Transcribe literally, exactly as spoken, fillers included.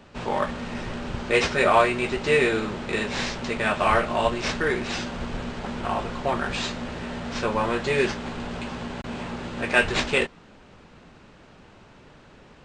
for. Basically all you need to do is take out all, all these screws, all the corners. So what I'm going to do is, I got this kit